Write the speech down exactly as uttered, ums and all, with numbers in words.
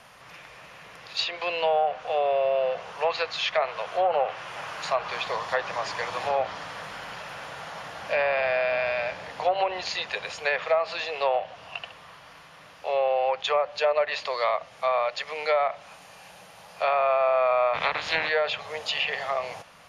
新聞の論説主幹の大野さんという人が書いてますけれども、えー、拷問についてですね、フランス人のジャーナリストがあ自分があアルジェリア植民地批判